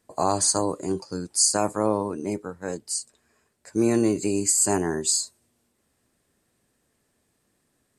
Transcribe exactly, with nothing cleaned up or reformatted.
It also includes several neighborhood community centers.